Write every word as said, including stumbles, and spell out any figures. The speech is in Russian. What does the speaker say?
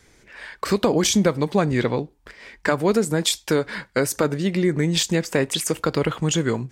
Кто-то очень давно планировал. Кого-то, значит, сподвигли нынешние обстоятельства, в которых мы живем.